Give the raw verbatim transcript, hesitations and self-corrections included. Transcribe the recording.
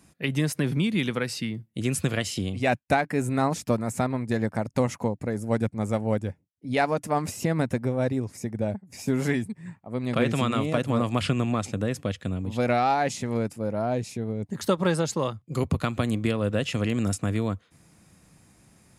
Единственный в мире или в России? Единственный в России. Я так и знал, что на самом деле картошку производят на заводе. Я вот вам всем это говорил всегда, всю жизнь. А вы мне поэтому говорите, она, Поэтому вы... она в машинном масле, да, испачкана обычно? Выращивают, выращивают. Так что произошло? Группа компаний «Белая дача» временно остановила